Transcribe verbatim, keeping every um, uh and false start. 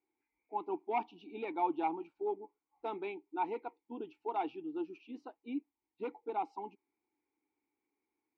contra o porte de ilegal de arma de fogo, também na recaptura de foragidos da justiça e recuperação de